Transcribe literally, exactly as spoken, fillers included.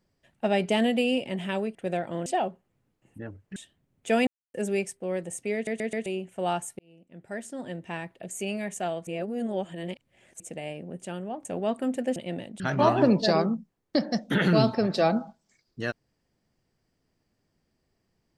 of identity and how we with our own show. Yeah. Join us as we explore the spirituality, philosophy, and personal impact of seeing ourselves today with John Walton. So welcome to the image. Hi, welcome, John. Welcome, John. Yeah.